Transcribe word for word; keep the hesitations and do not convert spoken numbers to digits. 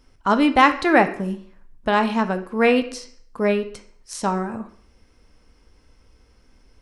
I'll be back directly, but I have a great, great sorrow.